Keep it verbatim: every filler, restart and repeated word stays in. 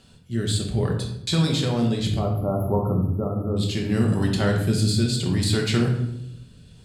your support. Chilling Show Unleashed podcast welcomes John Gross Junior, a retired physicist, a researcher,